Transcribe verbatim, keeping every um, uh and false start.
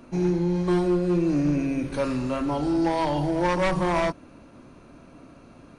من كلم الله ورفع